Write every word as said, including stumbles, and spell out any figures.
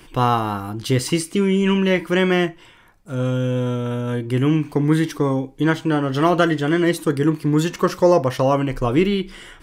Pa jazzisti in umlijek vreme uh, gelum ko muzičko, inače na džanao dali džane na isto gelum ki muzičko škola, baš alavine klaviri,